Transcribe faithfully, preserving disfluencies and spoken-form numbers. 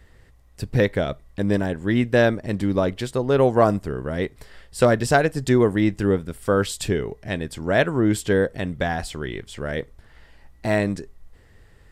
to pick up, and then I'd read them and do like just a little run through, right? So I decided to do a read through of the first two, and it's Red Rooster and Bass Reeves, right? And